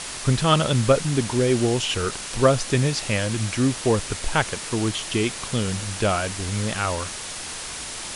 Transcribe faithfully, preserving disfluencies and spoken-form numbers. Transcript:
Quintana unbuttoned the grey wool shirt, thrust in his hand, and drew forth the packet for which Jake Clune had died within the hour.